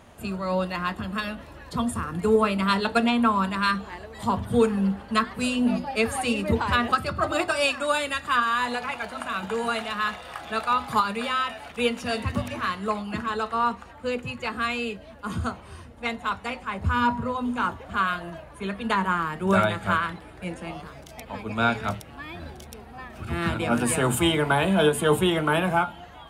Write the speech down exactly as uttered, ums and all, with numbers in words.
Zero นะคะทางทางช่องสามด้วยนะคะแล้วก็แน่นอนนะคะขอบคุณนักวิ่ง เอฟ ซี ทุกท่านขอเสียงปรบมือให้ตัวเองด้วยนะคะแล้วก็ให้กับช่องสามด้วยนะคะแล้วก็ขออนุญาตเรียนเชิญท่านผู้บริหารลงนะคะแล้วก็เพื่อที่จะให้แฟนคลับได้ถ่ายภาพร่วมกับทางศิลปินดาราด้วยนะคะเรียนเชิญค่ะขอบคุณมากครับเราจะเซลฟี่กันไหมเราจะเซลฟี่กันไหมนะครับ